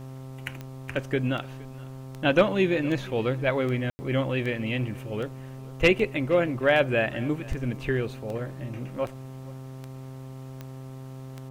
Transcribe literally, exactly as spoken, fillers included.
That's good enough. Now don't leave it in this folder, that way we know we don't leave it in the engine folder. Take it and go ahead and grab that and move it to the materials folder and